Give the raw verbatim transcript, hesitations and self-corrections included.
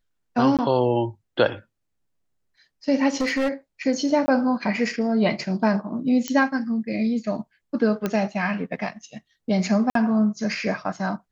然哦，后对，所以它其实是居家办公还是说远程办公？因为居家办公给人一种不得不在家里的感觉，远程办公就是好像